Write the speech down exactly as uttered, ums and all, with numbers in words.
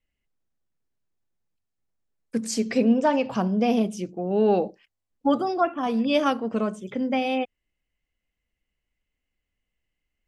그치, 굉장히 관대해지고 모든 걸 다 이해하고 그러지. 근데